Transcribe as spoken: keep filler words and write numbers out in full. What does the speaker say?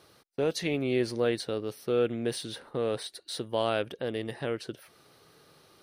Thirteen years later, the third Missus Hearst survived and inherited.